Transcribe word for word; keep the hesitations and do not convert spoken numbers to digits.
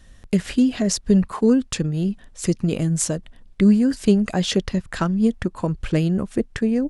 "If he has been cool to me," Sydney answered, "do you think I should have come here to complain of it to you?"